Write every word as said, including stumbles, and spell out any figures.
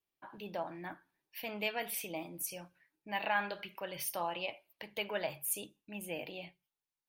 di donna, fendeva il silenzio, narrando piccole storie, pettegolezzi, miserie.